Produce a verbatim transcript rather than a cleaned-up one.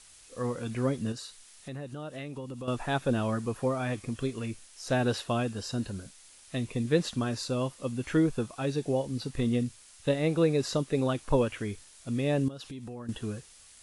or adroitness, and had not angled above half an hour before I had completely satisfied the sentiment, and convinced myself of the truth of Isaac Walton's opinion that angling is something like poetry, a man must be born to it.